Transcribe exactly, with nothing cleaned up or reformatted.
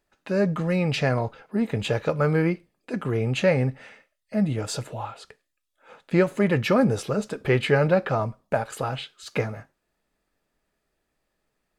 The Green Channel, where you can check out my movie, The Green Chain, and Joseph Wask. Feel free to join this list at patreon.com backslash scanner.